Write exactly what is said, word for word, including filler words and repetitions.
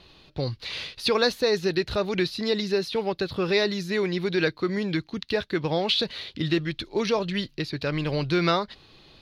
Sur l'A seize, des travaux de signalisation vont être réalisés au niveau de la commune de Coudekerque-Branche. Ils débutent aujourd'hui et se termineront demain.